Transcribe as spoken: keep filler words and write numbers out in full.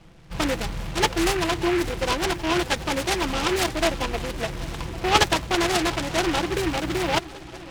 பண்ணிட்டேன். ஆனால் பிள்ளைங்கெல்லாம் தூங்கிட்டு இருக்கிறாங்க. நான் ஃபோனை கட் பண்ணிவிட்டேன். நான் மாமியார் கூட இருக்காங்க வீட்டில். ஃபோனை கட் பண்ணவே என்ன பண்ணிட்டாரு, மறுபடியும் மறுபடியும்